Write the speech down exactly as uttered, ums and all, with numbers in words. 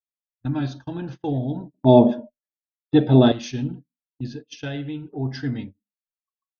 The most common form of depilation is shaving or trimming.